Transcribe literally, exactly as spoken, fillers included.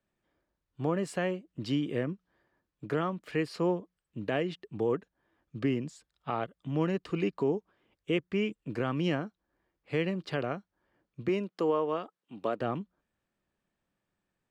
ᱢᱚᱲᱮᱥᱟᱭ ᱡᱤ ᱮᱢ, ᱜᱨᱟᱢ Fresho diced broad beans ᱟᱨ ᱢᱚᱲᱮ ᱛᱷᱩᱞᱤ ᱠᱚ ᱮᱯᱤᱜᱟᱢᱤᱭᱟ ᱦᱮᱲᱮᱢ ᱪᱷᱟᱲᱟ ᱵᱤᱱᱼᱛᱚᱣᱟᱭᱟᱜ ᱵᱟᱫᱟᱢ